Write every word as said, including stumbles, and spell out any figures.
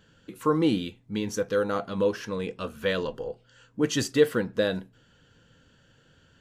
for me, means that they're not emotionally available, which is different than